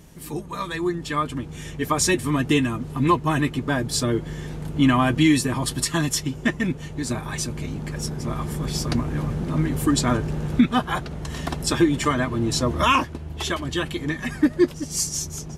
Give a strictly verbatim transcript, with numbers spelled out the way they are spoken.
I thought, well, they wouldn't charge me. If I said for my dinner, I'm not buying a kebab, so, you know, I abused their hospitality. And he was like, oh, it's okay, you guys. I was like, oh, so much. I'm eating fruit salad. So I hope you try that one yourself. Ah! Shut my jacket in it.